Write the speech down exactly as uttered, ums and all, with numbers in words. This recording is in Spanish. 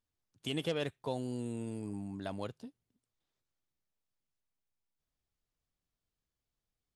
¿Tiene que ver con la muerte?